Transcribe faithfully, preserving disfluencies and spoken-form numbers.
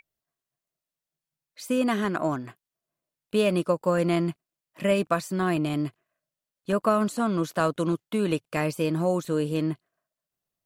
Siinä hän on, pienikokoinen, reipas nainen, joka on sonnustautunut tyylikkäisiin housuihin,